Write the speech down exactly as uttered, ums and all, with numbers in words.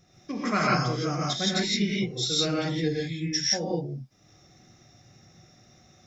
A crowd of about twenty people surrounded a huge hole.